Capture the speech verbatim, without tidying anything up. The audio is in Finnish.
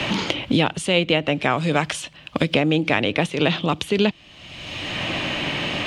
Ja se ei tietenkään ole hyväksi oikein minkään ikäisille lapsille.